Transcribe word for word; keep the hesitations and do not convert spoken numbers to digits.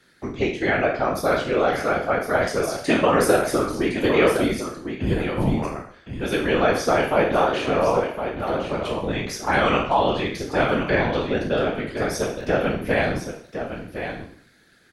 Patreon.com slash relax sci-fi for access to bonus episodes, week video feeds, week video feeds. Visit real life sci fi dot show. I've got a bunch of links. I owe an apology to Devin Van DeLinda because I said Devin Van, Devin Van.